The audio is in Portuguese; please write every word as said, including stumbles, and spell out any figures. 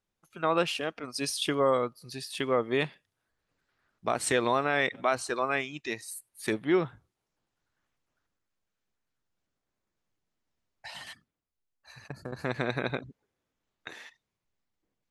Final da Champions, não sei se chegou a, não sei se chegou a ver. Barcelona, Barcelona e Inter, você viu?